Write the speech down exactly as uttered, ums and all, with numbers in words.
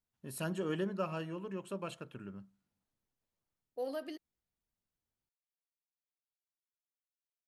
E, sence öyle mi daha iyi olur yoksa başka türlü mü? Olabilir.